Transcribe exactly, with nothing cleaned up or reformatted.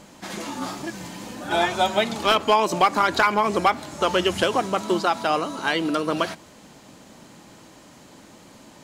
Bong sầm bắt hai trăm không sầm bắt, taoไป chụp sếu con bắt tu sạp chờ lắm, ai mình đang thầm bách.